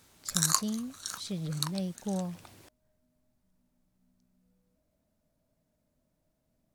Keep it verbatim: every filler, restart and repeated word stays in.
曾经是人类过。